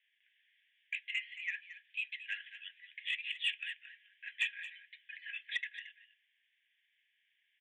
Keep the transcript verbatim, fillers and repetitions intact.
Gibt es hier die Theater- und Geschichtsschreiber anscheinend als Hauptquelle.